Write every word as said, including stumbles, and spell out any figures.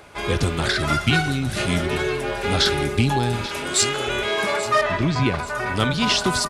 Это наши любимые фильмы, наша любимая музыка. Друзья, нам есть что вспомнить.